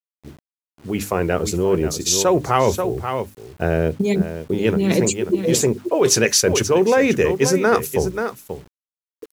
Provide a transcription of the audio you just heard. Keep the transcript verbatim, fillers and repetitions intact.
we find out as an audience, it's so powerful. So powerful. Uh, yeah. uh, you know, yeah, you think, you know, you think, oh, it's an eccentric old lady. Isn't that fun? Isn't that fun?